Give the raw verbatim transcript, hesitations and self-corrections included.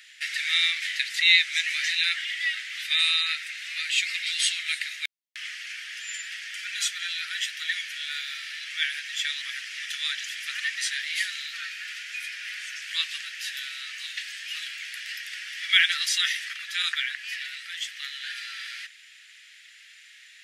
اهتمام ترتيب من وإلى، فشكر موصول لك أخوي. بالنسبة للأنشطة اليوم في المعهد إن شاء الله راح يكون متواجد في الفترة المسائية مراقبة أو بمعنى أصح متابعة الأنشطة